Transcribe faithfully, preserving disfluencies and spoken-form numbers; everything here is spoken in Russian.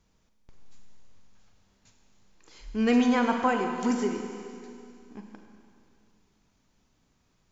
На меня напали, вызови.